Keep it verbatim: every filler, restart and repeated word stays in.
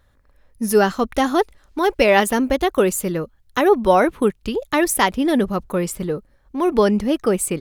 যোৱা সপ্তাহত মই পেৰাজাম্প এটা কৰিছিলোঁ আৰু বৰ ফূৰ্তি আৰু স্বাধীন অনুভৱ কৰিছিলোঁ, মোৰ বন্ধুৱে কৈছিল।